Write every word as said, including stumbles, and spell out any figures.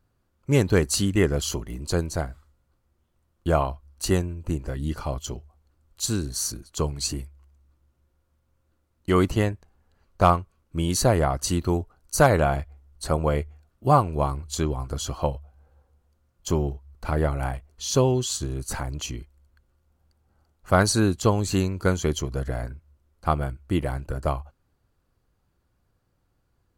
面对激烈的属灵征战，要坚定的依靠主，至死忠心。有一天，当弥赛亚基督再来成为万王之王的时候，主他要来收拾残局。凡是忠心跟随主的人，他们必然得到